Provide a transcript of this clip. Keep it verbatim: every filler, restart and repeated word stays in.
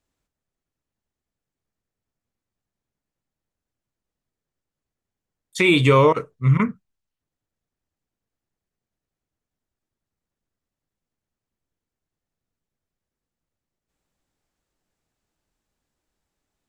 Sí, yo, ujú.